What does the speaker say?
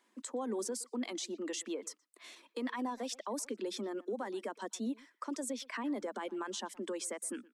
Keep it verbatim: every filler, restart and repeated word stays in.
torloses Unentschieden gespielt. In einer recht ausgeglichenen Oberligapartie konnte sich keine der beiden Mannschaften durchsetzen.